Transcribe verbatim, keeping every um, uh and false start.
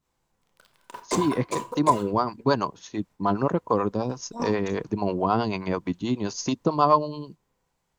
Sí, es que Demon One, bueno, si mal no recuerdas, eh, Demon One en el Genius sí tomaba un